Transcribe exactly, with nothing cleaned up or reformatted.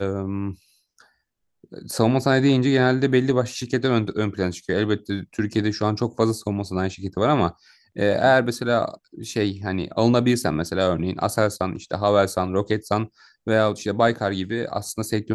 Em, Savunma sanayi deyince genelde belli başlı şirketler ön, ön plana çıkıyor. Elbette Türkiye'de şu an çok fazla savunma sanayi şirketi var ama e, eğer mesela şey hani alınabilirsen mesela örneğin Aselsan, işte Havelsan, Roketsan veya işte Baykar gibi aslında sektörün